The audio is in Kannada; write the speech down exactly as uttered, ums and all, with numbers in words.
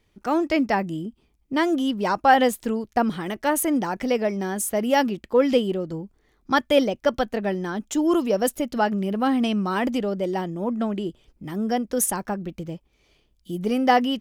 ಅಕೌಂಟೆಂಟ್ ಆಗಿ, ನಂಗ್ ಈ ವ್ಯಾಪಾರಸ್ಥ್ರು ತಮ್ ಹಣಕಾಸಿನ್ ದಾಖಲೆಗಳ್ನ ಸರ್ಯಾಗ್ ಇಟ್ಕೊಳ್ದೇ ಇರೋದು ಮತ್ತೆ ಲೆಕ್ಕಪತ್ರಗಳ್ನ ಚೂರೂ ವ್ಯವಸ್ಥಿತ್ವಾಗ್ ನಿರ್ವಹಣೆ ಮಾಡ್ದಿರೋದೆಲ್ಲ ನೋಡ್ನೋಡಿ ನಂಗಂತೂ ಸಾಕಾಗ್ಬಿಟ್ಟಿದೆ. ಇದ್ರಿಂದಾಗಿ